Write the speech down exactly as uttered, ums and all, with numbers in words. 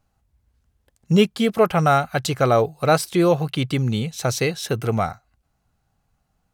निक्की प्रधानआ आथिखालाव राष्ट्रीय हकी टीमनि सासे सोद्रोमा।